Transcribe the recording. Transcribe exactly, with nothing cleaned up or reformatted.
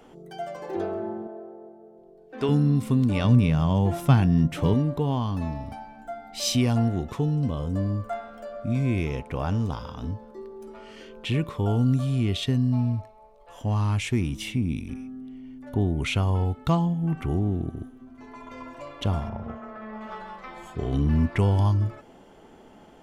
东风袅袅泛崇光，香雾空蒙月转朗。只恐夜深花睡去，故烧高烛照红妆。